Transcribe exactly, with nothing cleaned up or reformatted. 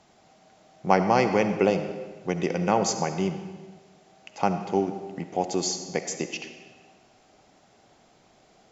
My mind went blank when they announced my name, Tan told reporters backstage.